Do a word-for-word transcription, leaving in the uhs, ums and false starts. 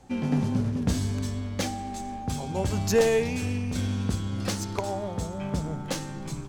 Another day is gone.